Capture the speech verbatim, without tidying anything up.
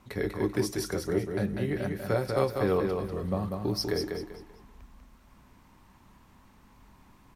Co called this discovery a new and fertile field of remarkable scope.